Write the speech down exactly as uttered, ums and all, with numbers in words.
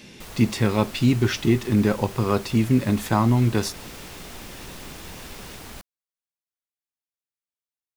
Die Therapie besteht in der operativen Entfernung des